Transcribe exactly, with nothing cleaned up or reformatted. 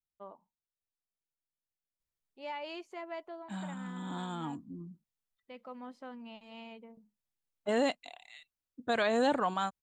Y ahí se ve todo un Ah, trama mm. de cómo son ellos. Es de- pero es de romance.